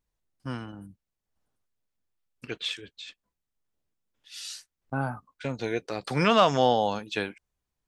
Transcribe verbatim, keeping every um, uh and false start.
음, 그치, 그치. 아, 걱정 되겠다. 동료나 뭐, 이제